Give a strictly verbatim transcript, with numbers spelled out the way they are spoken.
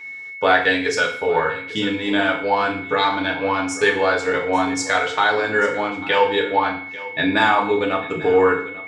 Black Angus at four, Chianina at one, Brahman at one, Stabilizer at one, Scottish Highlander at one, Gelbvieh at one, and now moving up the board,